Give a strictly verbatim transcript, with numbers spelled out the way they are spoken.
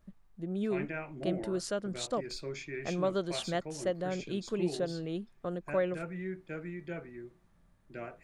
The mule came to a sudden stop, and Mother De Smet sat down equally suddenly on a coil of... w w w dot